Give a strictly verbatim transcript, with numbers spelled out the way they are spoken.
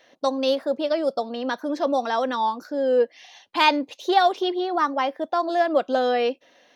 ตรงนี้คือพี่ก็อยู่ตรงนี้มาครึ่งชั่วโมงแล้วน้องคือแพลนเที่ยวที่พี่วางไว้คือต้องเลื่อนหมดเลย